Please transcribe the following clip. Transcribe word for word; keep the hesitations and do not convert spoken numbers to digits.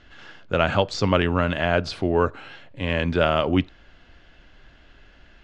that I helped somebody run ads for, and uh, we